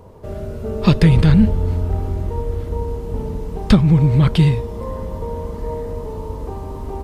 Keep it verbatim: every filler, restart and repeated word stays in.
Atay nan, tamun mage.